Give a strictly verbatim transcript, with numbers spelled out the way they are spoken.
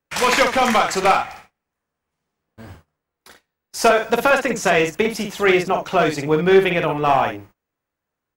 What's your comeback to that? So the first thing to say is B B C Three is not closing, we're moving it online.